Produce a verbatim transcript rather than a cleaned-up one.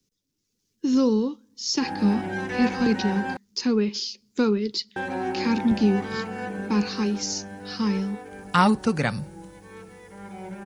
Ddo, seco, hirhoedlog, tywyll, fywyd, carn giwch, barhaus, hael. Autogram.